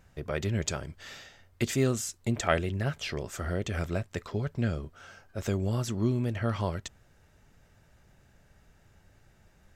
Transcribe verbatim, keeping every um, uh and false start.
by dinner time, it feels entirely natural for her to have let the court know that there was room in her heart